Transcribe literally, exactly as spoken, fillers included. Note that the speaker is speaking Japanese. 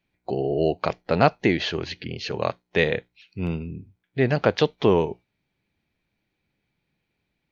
構多かったなっていう正直印象があって、うん。で、なんかちょっと、